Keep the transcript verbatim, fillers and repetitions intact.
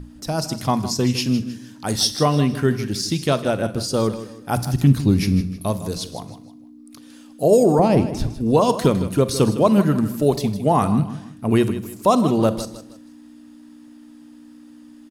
fantastic conversation. I strongly encourage you to seek out that episode after the conclusion of this one. All right, welcome to episode one forty-one, and we have a fun little episode.